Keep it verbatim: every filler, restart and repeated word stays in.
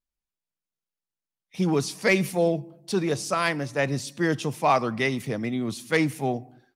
He was faithful to the assignments that his spiritual father gave him, and he was faithful